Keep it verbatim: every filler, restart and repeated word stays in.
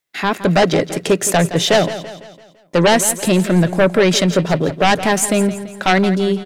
half the budget to kickstart the show. The rest came from the Corporation for Public Broadcasting, Carnegie,